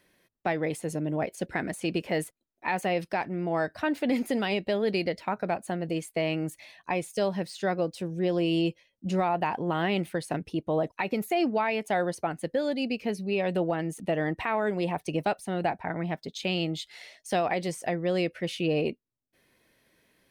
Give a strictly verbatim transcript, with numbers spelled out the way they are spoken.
by racism and white supremacy, because as I've gotten more confidence in my ability to talk about some of these things, I still have struggled to really draw that line for some people. Like, I can say why it's our responsibility because we are the ones that are in power and we have to give up some of that power and we have to change. So I just, I really appreciate